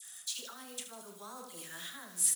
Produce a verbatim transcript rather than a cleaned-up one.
She eyed rather wildly her hands,